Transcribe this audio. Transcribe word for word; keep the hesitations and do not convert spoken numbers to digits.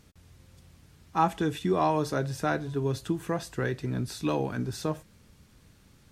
After a few hours I decided it was too frustrating and slow and the software